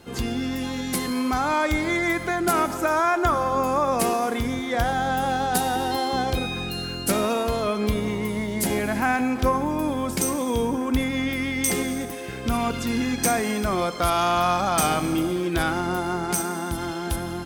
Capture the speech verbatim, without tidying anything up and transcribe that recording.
Kay no tamina